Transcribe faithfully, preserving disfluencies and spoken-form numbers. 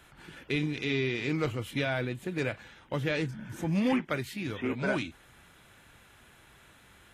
en, eh, en lo social, etcétera. O sea, es, fue muy parecido, sí, pero muy...